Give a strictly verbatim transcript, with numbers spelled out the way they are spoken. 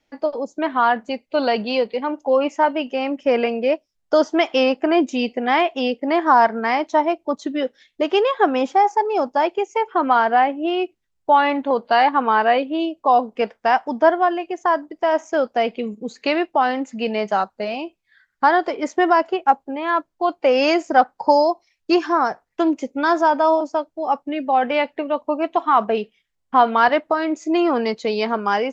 तो उसमें हार जीत तो लगी होती है। हम कोई सा भी गेम खेलेंगे तो उसमें एक ने जीतना है, एक ने हारना है, चाहे कुछ भी हो। लेकिन ये हमेशा ऐसा नहीं होता है कि सिर्फ हमारा ही पॉइंट होता है, हमारा ही कॉक गिरता है। उधर वाले के साथ भी तो ऐसे होता है कि उसके भी पॉइंट्स गिने जाते हैं, है ना। तो इसमें बाकी अपने आप को तेज रखो कि हाँ, तुम जितना ज्यादा हो सको अपनी बॉडी एक्टिव रखोगे तो हाँ भाई, हमारे पॉइंट्स नहीं होने चाहिए, हमारी